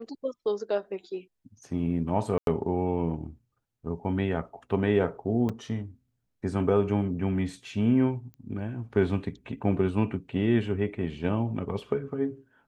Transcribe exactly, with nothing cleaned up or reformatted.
Muito gostoso o café aqui. Sim, nossa, eu, eu comi, Yaku- tomei Yakult, fiz um belo de um, de um mistinho, né? Presunto, e que- com presunto, queijo, requeijão. O negócio foi, foi,